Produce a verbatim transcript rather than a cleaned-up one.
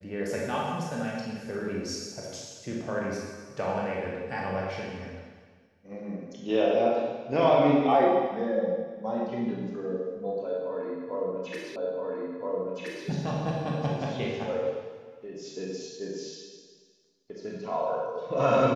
years. Like, not since the nineteen thirties have two parties dominated an election year. Mm, yeah, that no, I mean, I man, my kingdom for a multi-party parliamentary parliamentary system is just Yeah. like it's it's it's it's intolerable.